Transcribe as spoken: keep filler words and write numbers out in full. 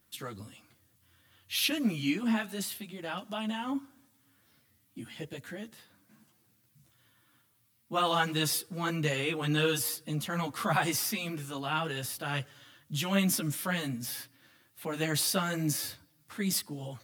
struggling. Shouldn't you have this figured out by now? You hypocrite. Well, on this one day, when those internal cries seemed the loudest, I joined some friends for their son's preschool.